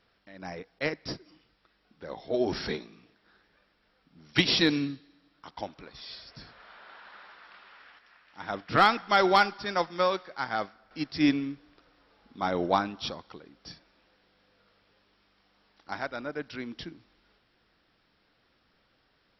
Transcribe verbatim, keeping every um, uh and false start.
and I ate the whole thing. Vision accomplished. I have drank my one tin of milk. I have eaten my one chocolate. I had another dream too.